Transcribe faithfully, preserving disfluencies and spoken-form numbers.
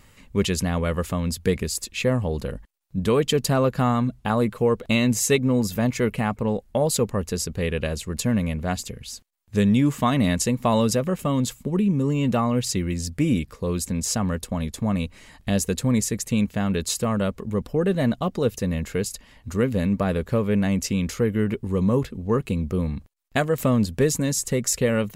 which is now Everphone's biggest shareholder. Deutsche Telekom, Alicorp, and Signal's venture capital also participated as returning investors. The new financing follows Everphone's forty million dollars Series B closed in summer twenty twenty, as the twenty sixteen founded startup reported an uplift in interest driven by the COVID nineteen triggered remote working boom. Everphone's business takes care of